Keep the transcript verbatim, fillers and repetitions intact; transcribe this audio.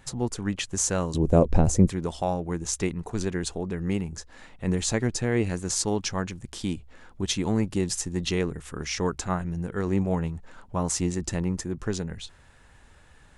possible to reach the cells without passing through the hall where the state inquisitors hold their meetings, and their secretary has the sole charge of the key, which he only gives to the jailer for a short time in the early morning whilst he is attending to the prisoners.